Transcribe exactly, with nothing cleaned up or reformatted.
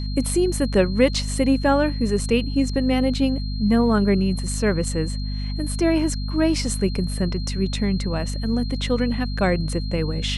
It seems that the rich city feller whose estate he's been managing no longer needs his services, and Sterry has graciously consented to return to us and let the children have gardens if they wish.